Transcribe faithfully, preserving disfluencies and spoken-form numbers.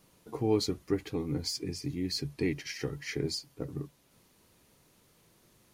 The cause of brittleness is the use of data structures that require high-performance computations.